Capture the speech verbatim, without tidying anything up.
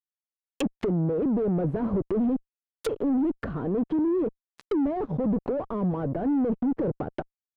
اتنے بے مزہ ہوتے ہیں کہ انہیں کھانے کے لیے میں خود کو آمادہ نہیں کر پاتا۔